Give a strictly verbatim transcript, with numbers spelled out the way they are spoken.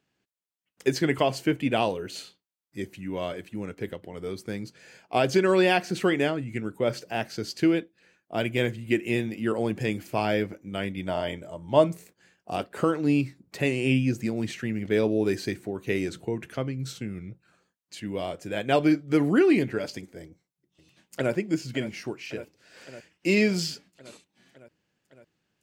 it's going to cost fifty dollars if you uh, if you want to pick up one of those things. Uh, it's in early access right now. You can request access to it. Uh, and again, if you get in, you're only paying five ninety-nine a month. Uh, currently, ten eighty is the only streaming available. They say four K is, quote, coming soon to uh, to that. Now, the, the really interesting thing, and I think this is getting short shift, is